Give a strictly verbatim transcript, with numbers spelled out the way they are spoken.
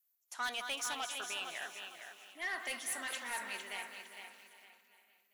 Tanya, thanks so much for being here. Yeah, thank you so much for having me today.